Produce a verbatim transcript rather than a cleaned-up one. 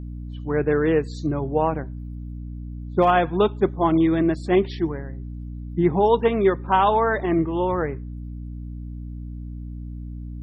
where there is no water. So I have looked upon you in the sanctuary, beholding your power and glory.